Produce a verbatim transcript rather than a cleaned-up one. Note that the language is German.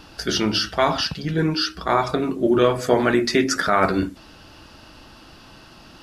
Zwischen Sprachstilen, Sprachen oder Formalitätsgraden.